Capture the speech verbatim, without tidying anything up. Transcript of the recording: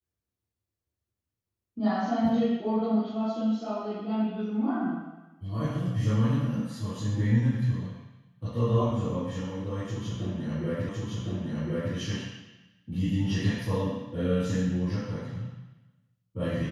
Yani sence orada motivasyonu sağlayabilen bir durum var mı? Hayır canım, pijamayla ne alakası var? Senin beyninde bitiyor olay. Hatta daha güzel, daha pijamayla daha iyi çalışabilirdin yani. Belki de çalışabilirdin yani. Belki de şey, giydiğin ceket falan, eee, seni boğacak belki de. Belki de